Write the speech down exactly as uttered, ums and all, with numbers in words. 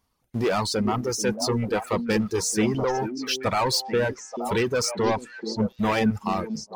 Die Auseinandersetzung der Verbände Seelow, Strausberg, Fredersdorf und Neuenhagen.